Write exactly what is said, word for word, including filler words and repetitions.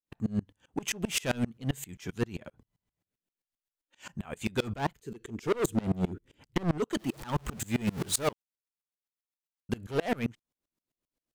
which will be shown in a future video. Now, if you go back to the controls menu and look at the output viewing result, the glaring